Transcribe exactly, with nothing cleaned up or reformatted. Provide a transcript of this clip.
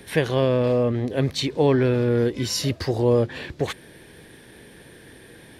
Faire euh, un petit haul euh, ici pour, euh, pour